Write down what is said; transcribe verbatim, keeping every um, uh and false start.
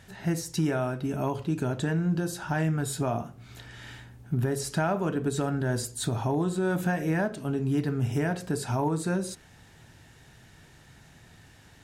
Hestia, die auch die Göttin des Heimes war. Vesta wurde besonders zu Hause verehrt und in jedem Herd des Hauses